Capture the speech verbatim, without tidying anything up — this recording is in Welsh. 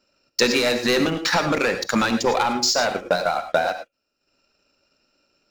Dydy e ddim yn cymryd cymaint o amser fel arfer.